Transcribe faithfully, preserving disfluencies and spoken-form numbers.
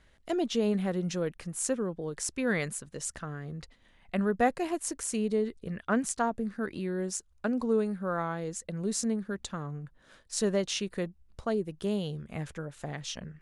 Emma Jane had enjoyed considerable experience of this kind, and Rebecca had succeeded in unstopping her ears, ungluing her eyes, and loosening her tongue, so that she could play the game after a fashion.